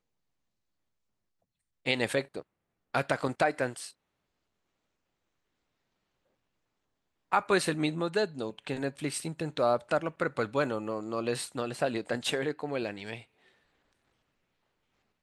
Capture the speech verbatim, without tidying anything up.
En efecto, hasta con Titans. Ah, pues el mismo Death Note que Netflix intentó adaptarlo, pero pues bueno, no, no les, no les salió tan chévere como el anime.